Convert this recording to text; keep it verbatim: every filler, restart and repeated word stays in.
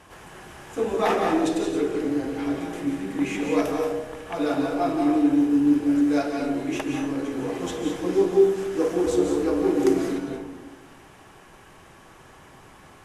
ثم بعد أن نستدرك من الحديث في ذكر الشواهد على ما أمر المؤمنين أداء واشتهاء وحسن الخلق يقول يقول